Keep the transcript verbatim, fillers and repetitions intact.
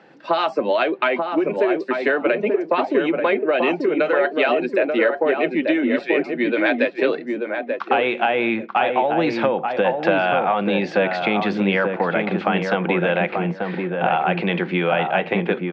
Possible. I, I possible. wouldn't say it's for I, sure, I but I think it's possible. Sure, you might run into another archaeologist at the airport, and if you do, you should interview them at that chili. I, I, I always hope that uh, on these exchanges in the airport, I can find somebody that I can, uh, I can interview. I, I think that